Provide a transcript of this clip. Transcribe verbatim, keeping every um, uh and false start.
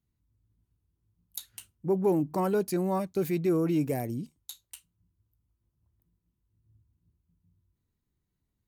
gbogbo nǹkan ló ti wọ́n tó fi dé orí gàrí.